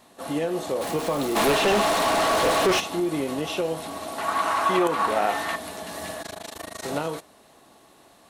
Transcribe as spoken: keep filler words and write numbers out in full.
At the end, so I'll flip on the ignition, so I'll push through the initial field blast. So now